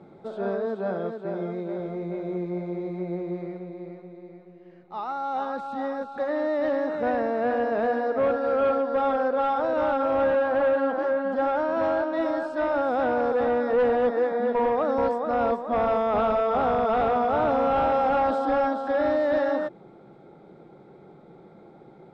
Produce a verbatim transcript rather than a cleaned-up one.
आशिक़ खैरुल वरा जाने सारे मुस्तफा